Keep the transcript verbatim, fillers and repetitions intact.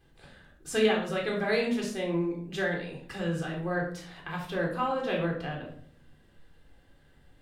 So yeah, it was like a very interesting journey because I worked after college. I worked at